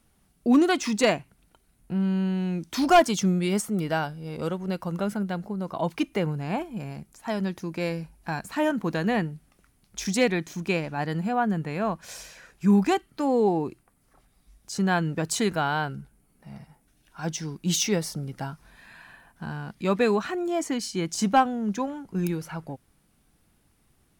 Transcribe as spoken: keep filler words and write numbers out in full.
오늘의 주제 음, 두 가지 준비했습니다. 예, 여러분의 건강상담 코너가 없기 때문에 예, 사연을 두 개, 아, 사연보다는 주제를 두 개 마련해왔는데요. 요게 또 지난 며칠간 네, 아주 이슈였습니다. 아, 여배우 한예슬 씨의 지방종 의료 사고.